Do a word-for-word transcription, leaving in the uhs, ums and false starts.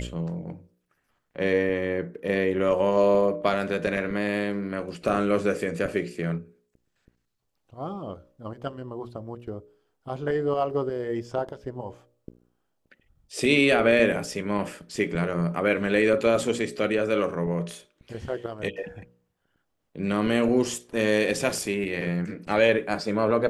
Eso. Eh, eh, y luego, para entretenerme, me gustan los de ciencia ficción. Ah, a mí también me gusta mucho. ¿Has leído algo de Isaac Asimov? Sí, a ver, Asimov, sí, claro. A ver, me he leído todas sus historias de los robots. Exactamente. Eh, no me gusta, es así. eh, a ver, Asimov lo que